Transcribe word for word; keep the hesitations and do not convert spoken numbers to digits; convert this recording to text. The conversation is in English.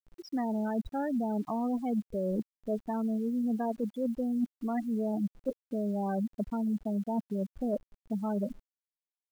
In this manner I charred down all the hedgerows, but found them leading about the Dribbling, Martinville, and Spitfield yards upon which I was afterward put, the hardest.